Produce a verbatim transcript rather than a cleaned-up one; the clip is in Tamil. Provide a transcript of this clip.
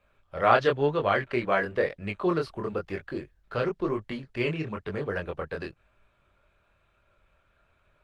ராஜபோக வாழ்க்கை வாழ்ந்த நிக்கோலஸ் குடும்பத்திற்கு கருப்பு ரொட்டி, தேநீர் மட்டுமே வழங்கப்பட்டது.